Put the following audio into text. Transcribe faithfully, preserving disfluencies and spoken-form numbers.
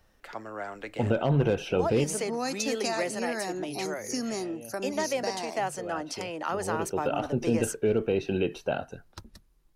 come around again. Onder andere schreef hij... What you said really resonates with me, Drew. In November twenty nineteen, I was asked by one of the biggest... Europese lidstaten.